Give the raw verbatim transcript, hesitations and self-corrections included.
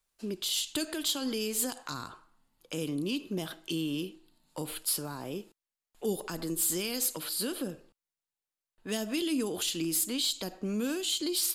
Mit Stöckelscher lese a. El niet meer e of zwei, auch adens sechs of sieben. Wer will ja auch schließlich, dass möglichst